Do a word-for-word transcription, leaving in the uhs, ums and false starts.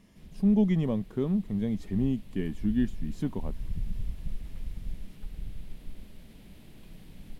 중국이니만큼 굉장히 재미있게 즐길 수 있을 것 같아요.